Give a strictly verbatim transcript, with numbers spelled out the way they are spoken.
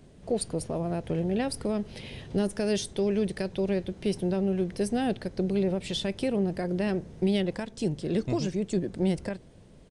Слова Анатолия Милявского. Надо сказать, что люди, которые эту песню давно любят и знают, как-то были вообще шокированы, когда меняли картинки. Легко mm-hmm. же в Ютубе поменять картинки.